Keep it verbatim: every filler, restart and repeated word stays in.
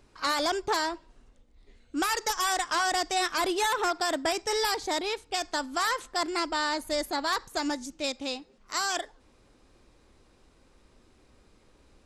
आलम था। मर्द और औरतें अरिया होकर बैतुल्लाह शरीफ के तवाफ करना बासे सवाब समझते थे और